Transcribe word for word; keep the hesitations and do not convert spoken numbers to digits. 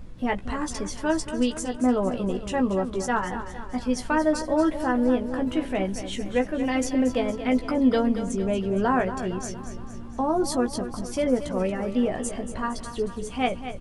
He had passed his first weeks at Mellour in a tremble of desire that his father's old family and country friends should recognize him again and condone his irregularities. All sorts of conciliatory ideas had passed through his head,